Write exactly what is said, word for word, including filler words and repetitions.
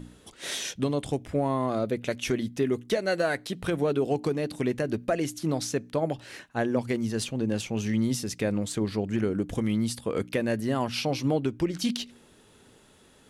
Dans notre point avec l'actualité, le Canada qui prévoit de reconnaître l'État de Palestine en septembre à l'Organisation des Nations Unies. C'est ce qu'a annoncé aujourd'hui le, le Premier ministre canadien. Un changement de politique